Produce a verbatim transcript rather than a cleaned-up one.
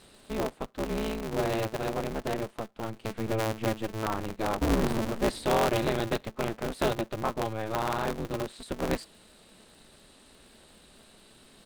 Io ho fatto lingue, tra le varie materie ho fatto anche filologia germanica con questo professore, lei mi ha detto che con il professore, ho detto ma come, ma hai avuto lo stesso professore?